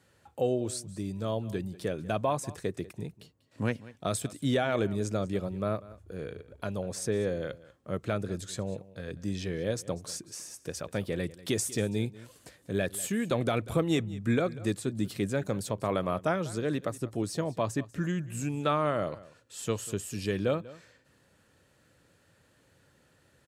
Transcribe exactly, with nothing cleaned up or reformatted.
hausse des normes de nickel. D'abord, c'est très technique. Oui. Ensuite, hier, le ministre de l'Environnement euh, annonçait euh, un plan de réduction euh, des G E S, donc c'était certain qu'il allait être questionné là-dessus. Donc, dans le premier bloc d'études des crédits en commission parlementaire, je dirais que les partis d'opposition ont passé plus d'une heure sur ce sujet-là.